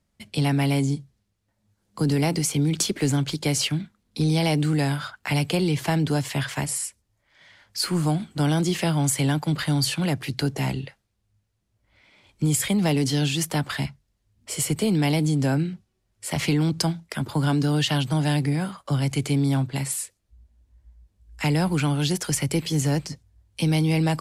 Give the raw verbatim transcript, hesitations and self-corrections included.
et la maladie. Au-delà de ces multiples implications, il y a la douleur à laquelle les femmes doivent faire face, souvent dans l'indifférence et l'incompréhension la plus totale. Nisrine va le dire juste après. Si c'était une maladie d'homme, ça fait longtemps qu'un programme de recherche d'envergure aurait été mis en place. À l'heure où j'enregistre cet épisode, Emmanuel Macron